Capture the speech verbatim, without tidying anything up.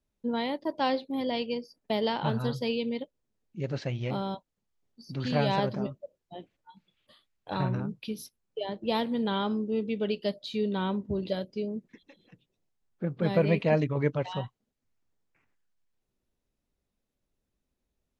बनवाया था Taj Mahal, I guess पहला हाँ आंसर हाँ, सही है मेरा। ये तो सही है। आ, उसकी दूसरा आंसर याद में बताओ। हाँ आम, हाँ। किस याद, यार मैं नाम में भी बड़ी कच्ची हूँ, नाम भूल जाती हूँ। पे, पेपर में अरे क्या किस लिखोगे परसों?